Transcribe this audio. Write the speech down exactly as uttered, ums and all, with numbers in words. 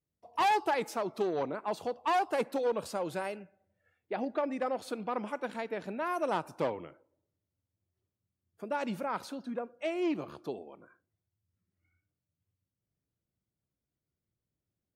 altijd zou toornen, als God altijd toornig zou zijn, ja, hoe kan hij dan nog zijn barmhartigheid en genade laten tonen? Vandaar die vraag, zult u dan eeuwig toornen?